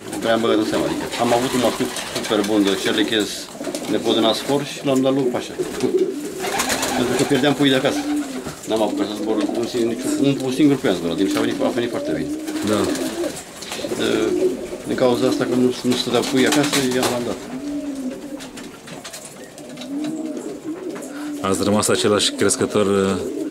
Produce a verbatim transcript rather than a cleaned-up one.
Păi am băgat în seama, adică am avut un mastic super bun de șerlechez nepot în asfor și l-am dat lui Pașa. Pentru că pierdeam puii de acasă. N-am apucat să zbor un, un, un singur pui am zburat, din și a venit, a venit foarte bine. Da. De, din cauza asta că nu, nu stătea puii acasă, i-am dat. Ați rămas același crescător